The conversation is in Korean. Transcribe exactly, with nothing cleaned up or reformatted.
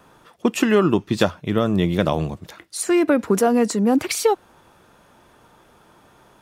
호출료를 높이자 이런 얘기가 나온 겁니다. 수입을 보장해주면 택시업